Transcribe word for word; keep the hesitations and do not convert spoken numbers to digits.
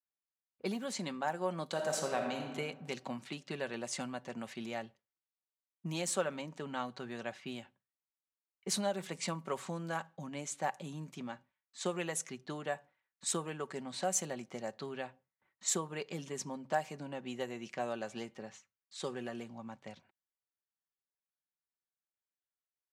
El libro, sin embargo, no trata solamente del conflicto y la relación materno-filial, ni es solamente una autobiografía. Es una reflexión profunda, honesta e íntima sobre la escritura, sobre lo que nos hace la literatura, sobre el desmontaje de una vida dedicado a las letras, sobre la lengua materna.